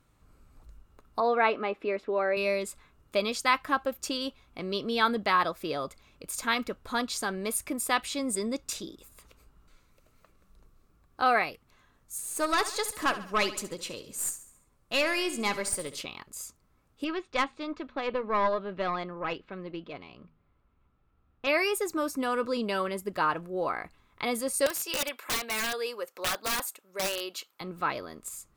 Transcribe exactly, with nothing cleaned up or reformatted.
All right, my fierce warriors, finish that cup of tea and meet me on the battlefield. It's time to punch some misconceptions in the teeth. All right, so let's just cut right to the chase. Ares never stood a chance. He was destined to play the role of a villain right from the beginning. Ares is most notably known as the god of war, and is associated primarily with bloodlust, rage, and violence.